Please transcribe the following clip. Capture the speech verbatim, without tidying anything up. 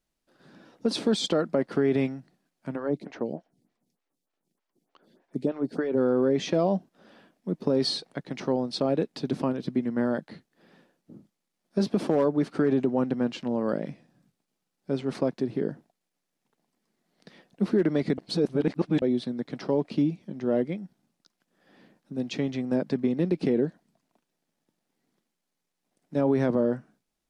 Let's first start by creating an array control. Again, we create our array shell. We place a control inside it to define it to be numeric. As before, we've created a one-dimensional array, as reflected here. If we were to make it by using the control key and dragging, and then changing that to be an indicator, now we have our